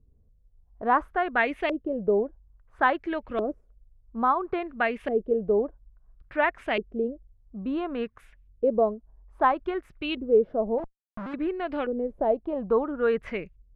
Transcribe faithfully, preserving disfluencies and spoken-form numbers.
রাস্তায় বাইসাইকেল দৌড়, cyclocross, mountain bicycle দৌড়, ট্র্যাক সাইক্লিং, বিএমএক্স এবং সাইকেল স্পিডওয়ে সহ বিভিন্ন ধরনের সাইকেল দৌড় রয়েছে।